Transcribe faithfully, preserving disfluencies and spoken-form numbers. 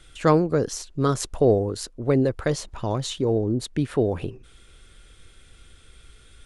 Strongest must pause when the precipice yawns before him.